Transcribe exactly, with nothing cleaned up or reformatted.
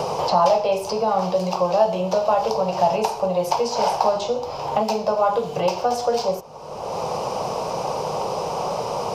చాలా టేస్టీగా ఉంటుంది కూడా. దీంతోపాటు కొన్ని కర్రీస్ కొన్ని రెసిపీస్ చేసుకోవచ్చు అండ్ దీంతోపాటు బ్రేక్ఫాస్ట్ కూడా చేసుకోవచ్చు.